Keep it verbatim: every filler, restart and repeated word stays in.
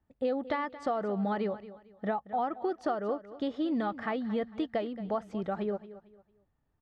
एउटा चरो मर्यो र अर्को चरो केही नखाई यत्तिकै बसिरह्यो।